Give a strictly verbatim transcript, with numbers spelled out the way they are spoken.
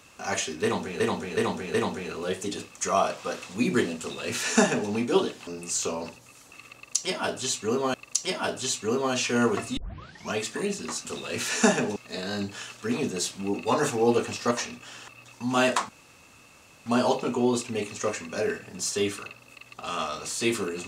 Actually, they don't bring it, they don't bring it, they don't bring it, they don't bring it to life, they just draw it, but we bring it to life when we build it. And so, yeah, I just really want to, yeah, I just really want to share with you my experiences to life and bring you this wonderful world of construction. My, my ultimate goal is to make construction better and safer. Uh, safer is